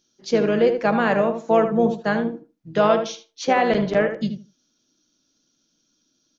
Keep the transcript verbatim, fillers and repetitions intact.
Chevrolet Camaro, Ford Mustang, Dodge Challenger y